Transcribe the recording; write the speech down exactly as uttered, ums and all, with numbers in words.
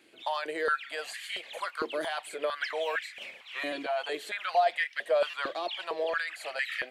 on here gives heat quicker perhaps than on the gourds, and uh, they seem to like it because they're up in the morning so they can